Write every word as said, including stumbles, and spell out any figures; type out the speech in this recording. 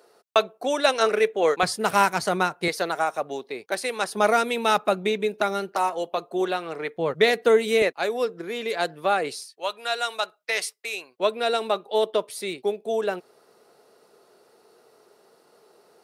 Pag kulang ang report, mas nakakasama kesa nakakabuti. Kasi mas maraming mapagbibintangan tao pag kulang ang report. Better yet, I would really advise, wag na lang mag-testing, wag na lang mag-autopsy kung kulang.